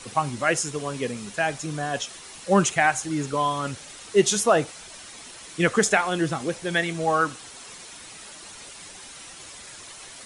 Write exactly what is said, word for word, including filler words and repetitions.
Roppongi Vice is the one getting the tag team match. Orange Cassidy is gone. It's just like, you know, Chris Statlander's not with them anymore.